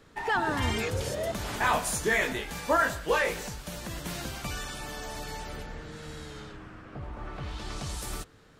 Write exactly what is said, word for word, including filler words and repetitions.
Outstanding! First place!